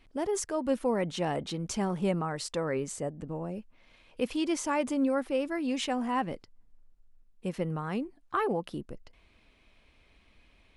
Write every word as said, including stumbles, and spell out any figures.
"Let us go before a judge and tell him our stories," said the boy. "If he decides in your favor, you shall have it. If in mine, I will keep it."